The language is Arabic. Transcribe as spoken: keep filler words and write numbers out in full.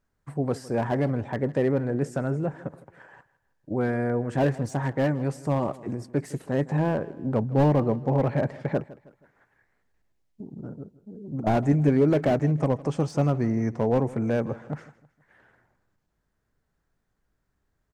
شوفوا بس حاجة من الحاجات تقريبا اللي لسه نازلة. و- ومش عارف مساحة كام يا اسطى، السبيكس بتاعتها جبارة جبارة يعني فعلا. قاعدين، ده بيقول لك قاعدين تلتاشر سنة بيطوروا في اللعبة.